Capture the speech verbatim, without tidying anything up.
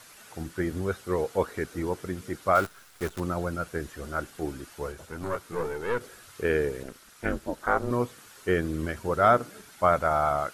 cumplir nuestro objetivo principal, que es una buena atención al público. Este es nuestro deber, eh, enfocarnos en mejorar para